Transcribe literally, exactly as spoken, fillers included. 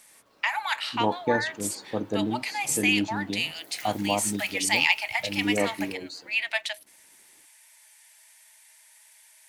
I don't want hollow words, Broadcasters for the but what can I links say or television do games to are at least, Marnie like you're saying, Gelman I can and educate Mia myself, I can Fields. read a bunch of